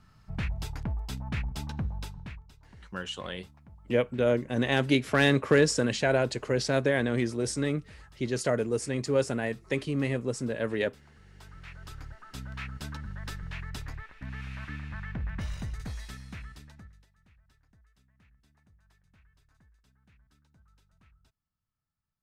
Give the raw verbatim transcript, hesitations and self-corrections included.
commercially. Yep, Doug. An AvGeek friend, Chris, and a shout out to Chris out there. I know he's listening. He just started listening to us, and I think he may have listened to every episode.